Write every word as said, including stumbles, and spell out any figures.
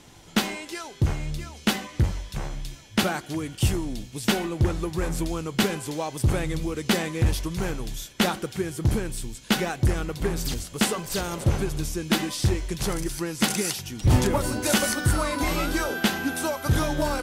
Back when Q was rolling with Lorenzo in a Benzo, I was banging with a gang of instrumentals. Got the pens and pencils, got down to business. But sometimes the business end of this shit can turn your friends against you. What's the difference between me and you? You talk a good one,